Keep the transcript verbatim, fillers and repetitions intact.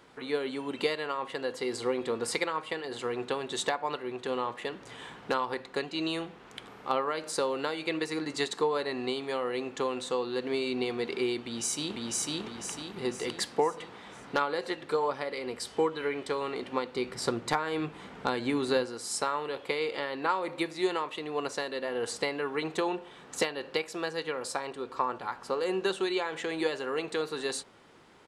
Here you would get an option that says ringtone. The second option is ringtone. Just tap on the ringtone option. Now hit continue. Alright, so now you can basically just go ahead and name your ringtone. So let me name it A B C B C B C. Hit export. Now let it go ahead and export the ringtone. It might take some time. Uh, use as a sound, okay? And now it gives you an option. You want to send it as a standard ringtone, standard text message, or assign to a contact. So in this video I'm showing you as a ringtone, so just